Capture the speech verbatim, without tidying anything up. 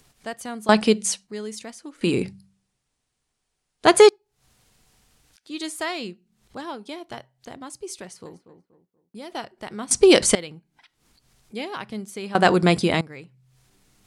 That sounds like it's really stressful for you. That's it. You just say, wow, yeah, that, that must be stressful. Yeah, that, that must be upsetting. Yeah, I can see how that would make you angry.